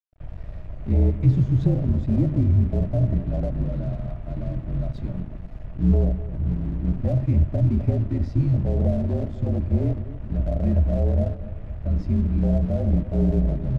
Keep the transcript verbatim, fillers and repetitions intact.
Eh, eso sucede por lo siguiente y es importante aclararlo a la, a la población. Los, los peajes están vigentes, siguen cobrando, solo que las barreras ahora están siempre levantadas y el cobro es automático.